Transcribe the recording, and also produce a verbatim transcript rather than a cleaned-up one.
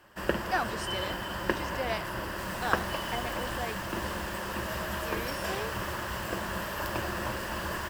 No, just did it. Just did it. Oh. And it was like, seriously?